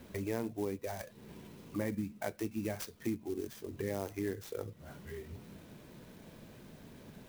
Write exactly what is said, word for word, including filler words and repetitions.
A young boy got, maybe, I think he got some people that's from down here, so.